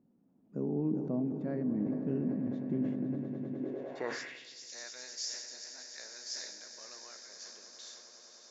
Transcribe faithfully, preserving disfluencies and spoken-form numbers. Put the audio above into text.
The old Thongchai Medical Institution. Chest.